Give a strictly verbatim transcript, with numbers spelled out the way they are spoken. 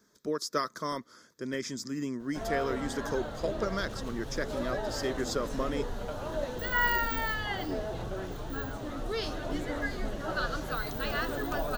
sports dot com, the nation's leading retailer. Use the code PULPMX when you're checking out to save yourself money. Wait, this is where you're... Hold on, I'm sorry. I asked her one question.